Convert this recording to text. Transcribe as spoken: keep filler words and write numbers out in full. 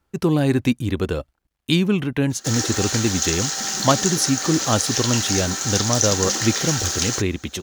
തൊള്ളായിരത്തിയിരുപത് evil returns എന്ന ചിത്രത്തിന്റെ വിജയം മറ്റൊരു സീക്വൽ ആസൂത്രണം ചെയ്യാൻ നിർമ്മാതാവ് വിക്രം ഭട്ടിനെ പ്രേരിപ്പിച്ചു.